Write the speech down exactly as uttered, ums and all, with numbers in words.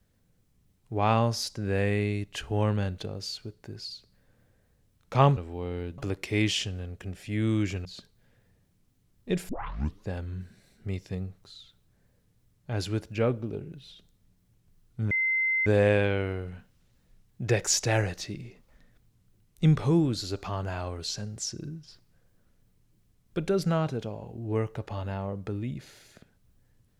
whilst they torment us with this compound of word application and confusions. It f*** with them, methinks, as with jugglers. Their dexterity imposes upon our senses, but does not at all work upon our belief.